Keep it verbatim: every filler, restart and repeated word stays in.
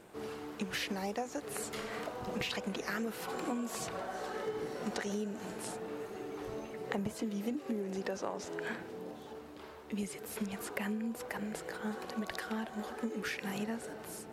im Schneidersitz und strecken die Arme vor uns und drehen uns. Ein bisschen wie Windmühlen sieht das aus. Wir sitzen jetzt ganz, ganz gerade mit geradem Rücken im Schneidersitz